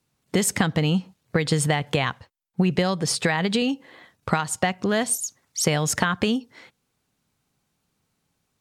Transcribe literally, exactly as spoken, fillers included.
This company bridges that gap. We build the strategy, prospect lists, sales copy,